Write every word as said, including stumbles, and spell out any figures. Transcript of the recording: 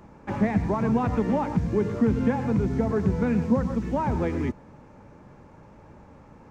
Catch brought him lots of luck, which Chris Chapman discovers has been in short supply lately.